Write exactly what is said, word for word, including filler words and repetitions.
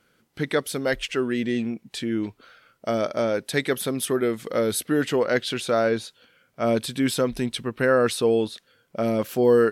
pick up some extra reading, to uh, uh, take up some sort of uh, spiritual exercise, uh, to do something to prepare our souls uh, for